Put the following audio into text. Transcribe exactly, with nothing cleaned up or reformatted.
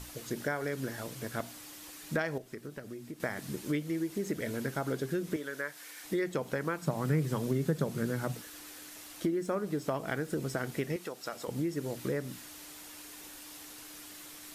หกสิบเก้าเล่มแล้วนะครับได้หกสิบตั้งแต่วีคที่แปดวีคนี้วีคที่สิบเอ็ดแล้วนะครับเราจะครึ่งปีแล้วนะนี่จะจบไตรมาสสองในอีกสองวีคก็จบแล้วนะครับคีย์ที่ สองจุดสอง อ่านหนังสือภาษาอังกฤษให้จบสะสมยี่สิบหกเล่ม